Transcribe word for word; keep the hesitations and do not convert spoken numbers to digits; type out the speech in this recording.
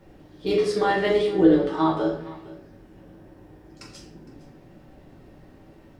Jedes Mal, wenn ich Urlaub habe.